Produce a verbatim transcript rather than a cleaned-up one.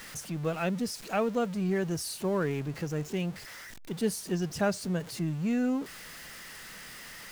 ask you, but I'm just, I would love to hear this story because I think it just is a testament to you